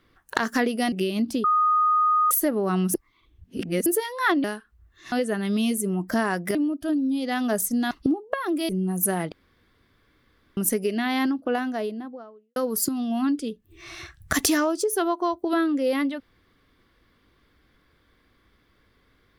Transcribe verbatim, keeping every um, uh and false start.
Akaliga genti sebo wa musenze nganda aweza na miezi mukaaga muto nnyo era nga sina mubbange nazali Musege n'ayano kulanga ina bwawulira obusungu nti kati awo kisoboka okubanga eyanjo